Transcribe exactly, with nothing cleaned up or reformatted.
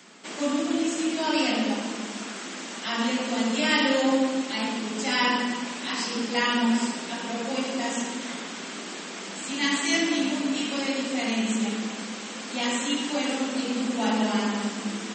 con un principio abierto, abierto al diálogo, a escuchar, a reclamos, a propuestas, sin hacer ningún tipo de diferencia. Y así fueron estos cuatro años.